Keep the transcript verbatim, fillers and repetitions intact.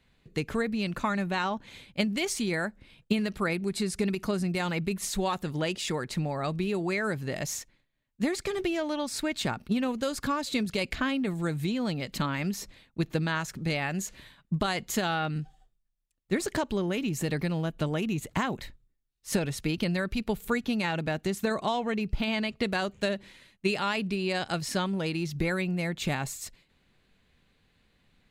the Caribbean Carnival. And this year in the parade, which is going to be closing down a big swath of Lakeshore tomorrow, be aware of this. There's going to be a little switch up. You know, those costumes get kind of revealing at times with the mask bands, but um, there's a couple of ladies that are going to let the ladies out, so to speak, and there are people freaking out about this. They're already panicked about the the idea of some ladies baring their chests.